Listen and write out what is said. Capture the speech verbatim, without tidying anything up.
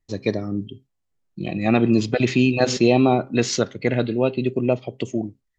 زي كده عنده. يعني انا بالنسبه لي في ناس ياما لسه فاكرها دلوقتي، دي كلها في حب طفوله.